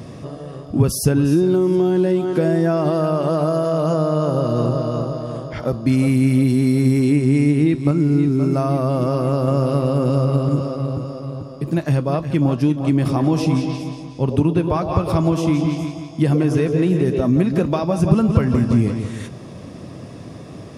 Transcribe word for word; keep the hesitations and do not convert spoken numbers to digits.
वसल्लम अलैका या हबीबल्लाह। इतने अहबाब की मौजूदगी में खामोशी और दुरूद पाक पर खामोशी ये हमें ज़ेब नहीं देता। मिलकर बाबा से बुलंद पढ़ लीजिए।